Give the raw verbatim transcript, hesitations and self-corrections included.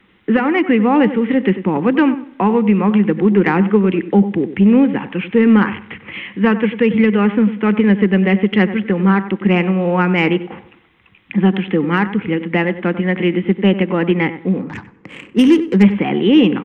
Za one koji vole susrete s povodom, ovo bi mogli da budu razgovori o Pupinu zato što je mart. Zato što je hiljadu osamsto sedamdeset četvrte. u martu krenuo u Ameriku. Zato što je u martu hiljadu devetsto trideset pete. godine umro. Ili veselije i